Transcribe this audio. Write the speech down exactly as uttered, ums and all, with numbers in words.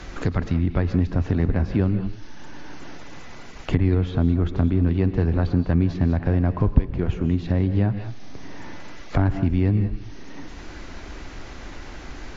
que participáis en esta celebración, queridos amigos también oyentes de la Santa Misa en la cadena COPE, que os unís a ella, paz y bien.